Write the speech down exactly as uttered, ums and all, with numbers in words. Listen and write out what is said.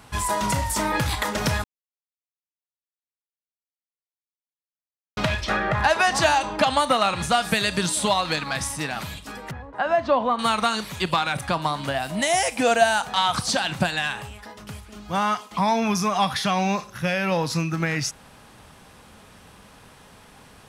Əvvəlcə komandalarımıza belə bir sual vermək istəyirəm. Əvvəlcə oğlanlardan ibarət komandaya nəyə görə ağ çəlpənər? Mən hamımızın axşamı xeyir olsun demək istəyirəm.